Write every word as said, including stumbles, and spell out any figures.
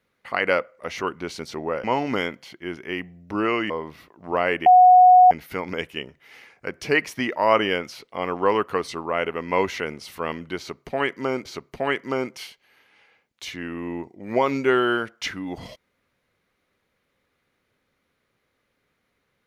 tied up a short distance away. Moment is a brilliant of writing and filmmaking. It takes the audience on a roller coaster ride of emotions from disappointment, disappointment to wonder to